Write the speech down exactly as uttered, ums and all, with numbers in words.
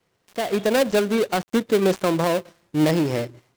क्या इतना जल्दी अस्तित्व में संभव नहीं है।